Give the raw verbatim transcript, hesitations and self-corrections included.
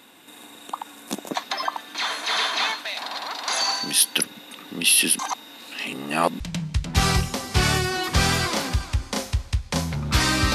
Мистер... Миссис... Хиняд...